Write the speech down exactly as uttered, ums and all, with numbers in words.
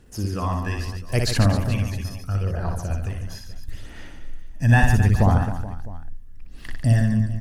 This is on these external things, other outside things. And that's a decline. And